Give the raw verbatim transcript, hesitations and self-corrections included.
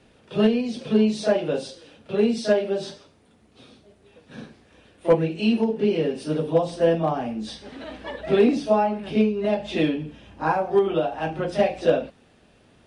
Please, please save us. Please save us from the evil beards that have lost their minds. Please find King Neptune, our ruler and protector.